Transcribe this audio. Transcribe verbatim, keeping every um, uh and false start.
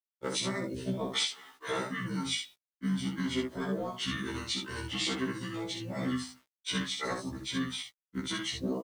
That's not how it works. Happiness is, is a priority, and it's and just like anything else in life, it takes effort, it takes, it takes work.